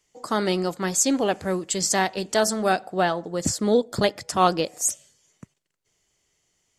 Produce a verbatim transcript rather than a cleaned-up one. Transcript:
shortcoming of my simple approach is that it doesn't work well with small click targets.